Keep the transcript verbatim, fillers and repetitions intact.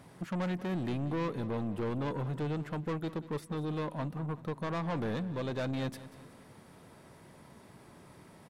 উপসংহারিতে লিঙ্গ এবং যৌন অভিযোজন সম্পর্কিত প্রশ্নগুলো অন্তর্ভুক্ত করা হবে বলে জানিয়েছে